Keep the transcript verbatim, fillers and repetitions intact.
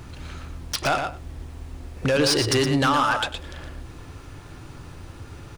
Uh, notice it did not